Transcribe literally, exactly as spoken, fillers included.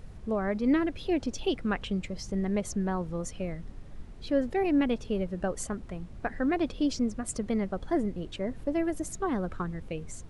Laura did not appear to take much interest in the Miss Melvilles here. She was very meditative about something, but her meditations must have been of a pleasant nature, for there was a smile upon her face.